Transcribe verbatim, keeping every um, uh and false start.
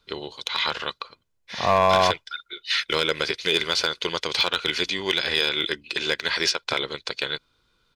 وتحرك. عارف اه. انت، اللي هو لما تتنقل مثلا طول ما انت بتحرك الفيديو، لا هي ال- الاجنحه دي ثابته على بنتك يعني.